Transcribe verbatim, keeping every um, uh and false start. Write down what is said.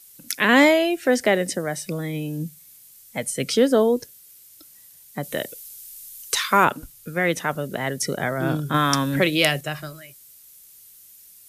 I first got into wrestling at six years old, at the top, very top of the Attitude Era. Mm. Um, Pretty, yeah, definitely.